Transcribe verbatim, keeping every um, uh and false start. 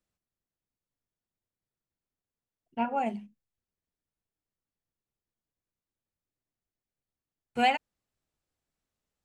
La abuela. ¿Tú eras